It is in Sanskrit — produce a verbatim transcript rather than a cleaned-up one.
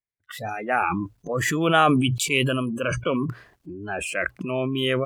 कक्षायां पशूनां विच्छेदनं द्रष्टुं न शक्नोम्येव।